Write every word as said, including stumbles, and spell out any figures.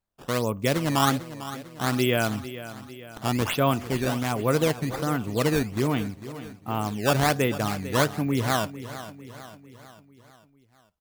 furloughed, getting them on on the um, on the show and figuring out what are their concerns, what are they doing, um, what have they done, where can we help.